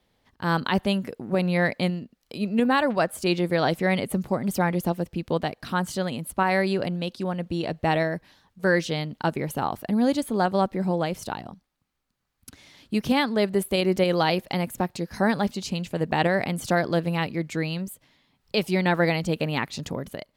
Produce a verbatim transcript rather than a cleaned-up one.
Um, I think when you're in, no matter what stage of your life you're in, it's important to surround yourself with people that constantly inspire you and make you want to be a better version of yourself and really just level up your whole lifestyle. You can't live this day-to-day life and expect your current life to change for the better and start living out your dreams if you're never going to take any action towards it.